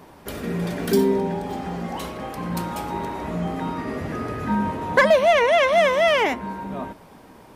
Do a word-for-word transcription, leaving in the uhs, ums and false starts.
빨리 해!